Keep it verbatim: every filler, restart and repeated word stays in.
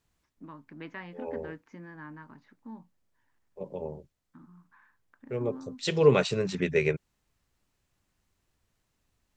뭐 이렇게 매장이 그렇게 어, 넓지는 않아가지고 어, 어. 어, 그래서 그러면 곱씹으로 마시는 집이 되겠네.